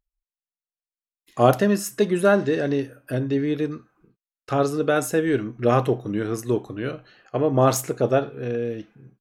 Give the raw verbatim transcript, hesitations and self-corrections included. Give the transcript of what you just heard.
Artemis de güzeldi. Hani Endievir'in tarzını ben seviyorum. Rahat okunuyor, hızlı okunuyor. Ama Marslı kadar e,